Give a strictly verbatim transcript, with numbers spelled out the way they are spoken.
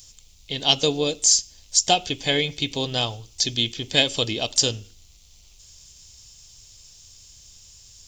In other words, start preparing people now to be prepared for the upturn.